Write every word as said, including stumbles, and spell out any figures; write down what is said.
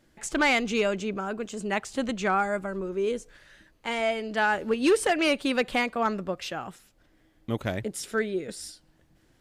next to my N G O G mug, which is next to the jar of our movies. And uh, what you sent me, Akiva, can't go on the bookshelf. Okay. It's for use.